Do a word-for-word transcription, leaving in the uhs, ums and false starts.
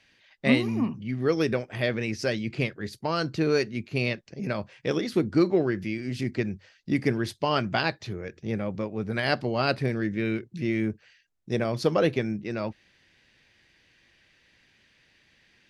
And mm. you really don't have any say. You can't respond to it. You can't, you know, at least with Google reviews, you can, you can respond back to it, you know, but with an Apple iTunes review, view, you know, somebody can, you know,